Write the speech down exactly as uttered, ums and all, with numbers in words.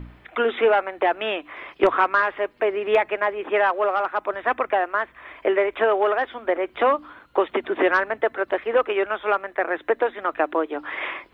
exclusivamente a mí. Yo jamás pediría que nadie hiciera huelga a la japonesa, porque además el derecho de huelga es un derecho constitucionalmente protegido que yo no solamente respeto, sino que apoyo.